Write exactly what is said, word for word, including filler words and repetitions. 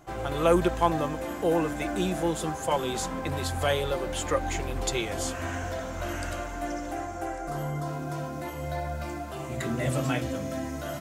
and load upon them all of the evils and follies in this vale of obstruction and tears. You can never make them.